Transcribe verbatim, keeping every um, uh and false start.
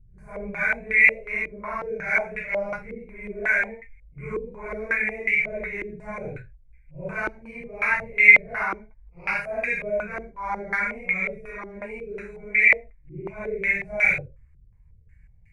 संबंध में एकमात्र राज्य प्रवासी क्लीवलैंड जो कोरोना ने निकल गई था मुदा की बात एकदम आसन वर्णन आगामी भविष्यवाणी के रूप में लिखा गया था।